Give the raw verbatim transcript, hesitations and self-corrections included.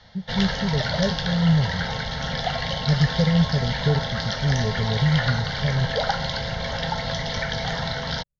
Il principio del corpo è un mondo. A differenza dei corpi di cui e delle rigidi